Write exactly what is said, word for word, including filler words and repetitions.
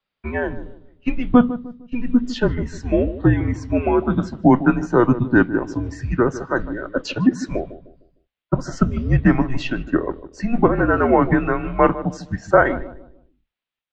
Hindi ba't hindi ba't siya mismo, kayo mismo mga taga-suporta ni Sara Duterte ang sumisira sa kanya at siya mismo? Tapos sasabihin niyo demolition job. Sino ba ang nananawagan ng Marcos resign?